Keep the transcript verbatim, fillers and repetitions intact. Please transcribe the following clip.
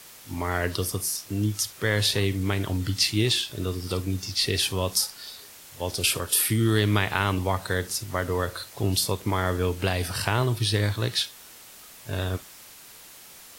Maar dat dat niet per se mijn ambitie is. En dat het ook niet iets is wat, wat een soort vuur in mij aanwakkert. Waardoor ik constant maar wil blijven gaan of iets dergelijks. Uh,